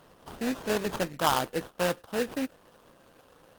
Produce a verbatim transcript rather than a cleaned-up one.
true service of God. It's for a person